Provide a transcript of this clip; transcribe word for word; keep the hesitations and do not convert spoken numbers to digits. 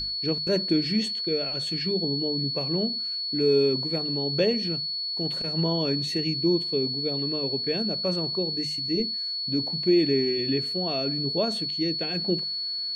Je regrette juste qu'à ce jour, au moment où nous parlons, le gouvernement belge, contrairement à une série d'autres gouvernements européens, n'a pas encore décidé de couper les, les fonds à l'UNRWA, ce qui est incompréhensible